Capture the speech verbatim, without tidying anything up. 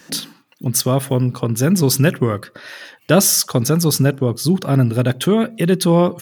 Und zwar von Consensus Network. Das Consensus Network sucht einen Redakteur, Editor